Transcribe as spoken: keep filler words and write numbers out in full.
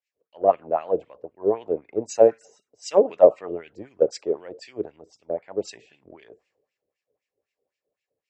a lot of knowledge about the world and insights. So without further ado, let's get right to it and listen to my conversation with